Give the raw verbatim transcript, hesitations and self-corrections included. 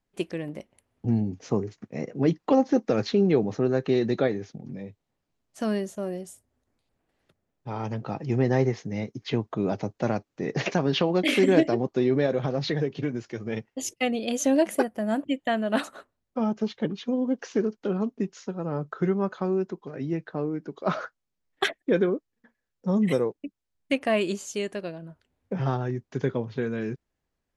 てくるんで。うん、そうですね。まあ、一個建てだったら賃料もそれだけでかいですもんね。そうです、そうです。ああ、なんか夢ないですね。いちおく当たったらって。多分小学生ぐらいだったらもっと夢ある話ができるんですけどね。確かに、え、小学生だったらなんて言ったんだろう。ああ、確かに小学生だったらなんて言ってたかな。車買うとか、家買うとか。いや、でも、なんだろ世界一周とかかな。う。ああ、言ってたかもしれないです。